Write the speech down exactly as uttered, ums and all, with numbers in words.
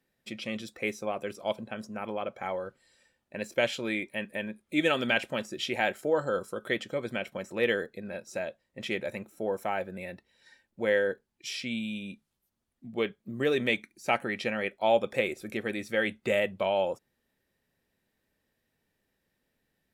She changes pace a lot. There's oftentimes not a lot of power. And especially, and, and even on the match points that she had for her, for Krejcikova's match points later in that set, and she had, I think, four or five in the end, where she would really make Sakkari generate all the pace, would give her these very dead balls.